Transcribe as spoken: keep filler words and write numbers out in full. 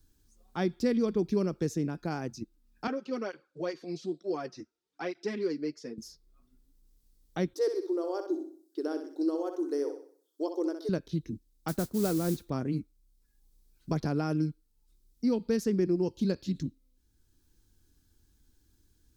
I tell you, hata ukiwa na pesa inakaa aje. Hata ukiwa na wife msupu aje. I tell you, it makes sense. I tell you, kuna watu, kuna watu leo, wako na kila kitu. Atakula lunch Paris, but halali. Hiyo pesa imenunua kila kitu.